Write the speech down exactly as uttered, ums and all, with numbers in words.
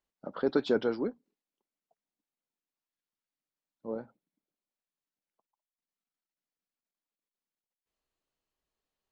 Après, toi, tu y as déjà joué? Ouais.